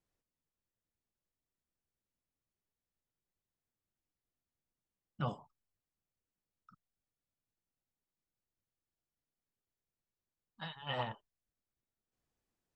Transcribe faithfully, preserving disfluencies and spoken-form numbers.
Ồ, à, à,